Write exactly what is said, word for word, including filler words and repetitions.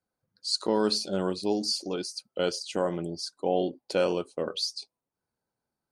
Scores and results list West Germany's goal tally first.